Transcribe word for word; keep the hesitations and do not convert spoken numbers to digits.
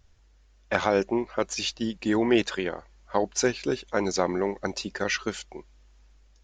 Erhalten hat sich die "Geometria", hauptsächlich eine Sammlung antiker Schriften.